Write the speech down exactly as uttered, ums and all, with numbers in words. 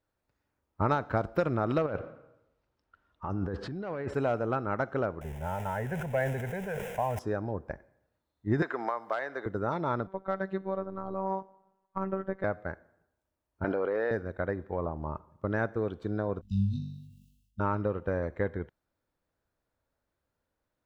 ஆனால் கர்த்தர் நல்லவர். அந்த சின்ன வயசில் அதெல்லாம் நடக்கலை அப்படின்னா நான் இதுக்கு பயந்துக்கிட்டு இது பாவம் செய்யாமல் விட்டேன். இதுக்கு ம பயந்துக்கிட்டு தான் நான் இப்போ கடைக்கு போகிறதுனாலும் ஆண்டவர்கிட்ட கேட்பேன், ஆண்டவரே இந்த கடைக்கு போகலாமா. இப்போ நேற்று ஒரு சின்ன ஒரு நான் ஆண்டவர்கிட்ட கேட்டுக்கிட்டு